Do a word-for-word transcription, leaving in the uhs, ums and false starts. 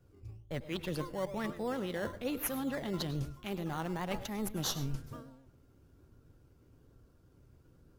It features a four point four liter, eight-cylinder engine and an automatic transmission.